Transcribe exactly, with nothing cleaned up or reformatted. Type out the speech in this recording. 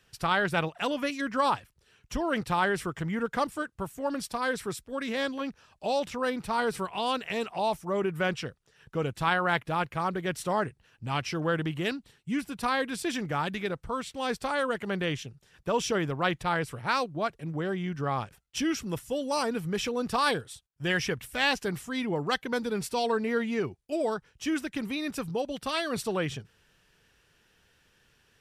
Tires that'll elevate your drive. Touring tires for commuter comfort, performance tires for sporty handling, all-terrain tires for on- and off-road adventure. Go to Tire Rack dot com to get started. Not sure where to begin? Use the Tire Decision Guide to get a personalized tire recommendation. They'll show you the right tires for how, what, and where you drive. Choose from the full line of Michelin tires. They're shipped fast and free to a recommended installer near you. Or choose the convenience of mobile tire installation.